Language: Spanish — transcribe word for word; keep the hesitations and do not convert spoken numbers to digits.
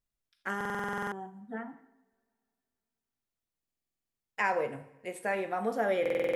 Ajá. Ah, bueno, está bien, vamos a ver.